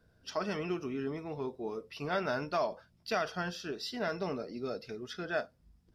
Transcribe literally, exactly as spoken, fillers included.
朝鲜民主主义人民共和国平安南道价川市西南洞的一个铁路车站。